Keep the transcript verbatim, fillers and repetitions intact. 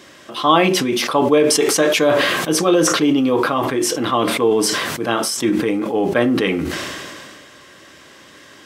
High to reach cobwebs, et cetera, as well as cleaning your carpets and hard floors without stooping or bending.